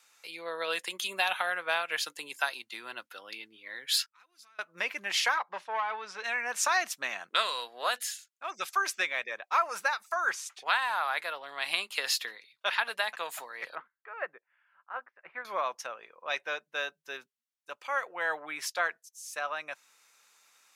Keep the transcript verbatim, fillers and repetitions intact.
you were really thinking that hard about, or something you thought you'd do in a billion years? I was uh, making a shop before I was an internet science man. Oh, what? That was the first thing I did. I was that first. Wow, I gotta learn my Hank history. How did that go for you? Good. I'll, here's what I'll tell you. Like, the, the, the, the part where we start selling a